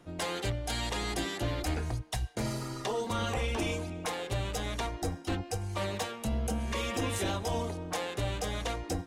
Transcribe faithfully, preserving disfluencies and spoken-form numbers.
Oh Marini, mi dulce amor.